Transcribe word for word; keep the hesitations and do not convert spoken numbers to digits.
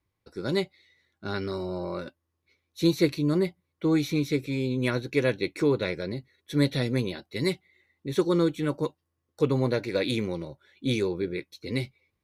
がね、あのー、親戚のね、遠い親戚に預けられて兄弟がね、冷たい目にあってね、でそこのうちの子子供だけがいいものを、いいおべべ着てね、